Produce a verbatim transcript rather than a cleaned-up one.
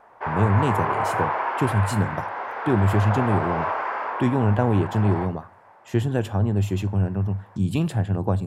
没有内在联系的就算技能吧，对我们学生真的有用吗？对用人单位也真的有用吗？学生在常年的学习过程当中已经产生了惯性